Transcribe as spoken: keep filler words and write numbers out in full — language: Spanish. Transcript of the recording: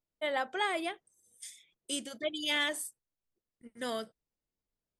en la playa y tú tenías, no,